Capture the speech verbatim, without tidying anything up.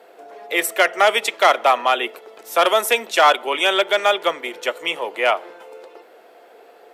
इस घटना विच घर दा मालिक सरवन सिंह चार गोलियां लगन नाल गंभीर जख्मी हो गया।